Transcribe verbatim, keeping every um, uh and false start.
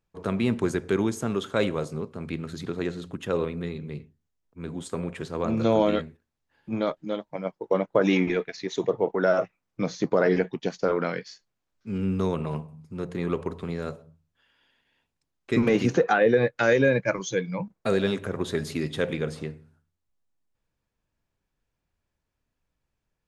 También, pues de Perú están los Jaivas, ¿no? También, no sé si los hayas escuchado, a mí me, me, me gusta mucho esa banda No, no, también. no, no los conozco. Conozco a Lívido, que sí es súper popular. No sé si por ahí lo escuchaste alguna vez. No, no, no he tenido la oportunidad. ¿Qué? Me dijiste Y Adela, Adela en el Carrusel, ¿no? Adela en el carrusel, sí, de Charly García.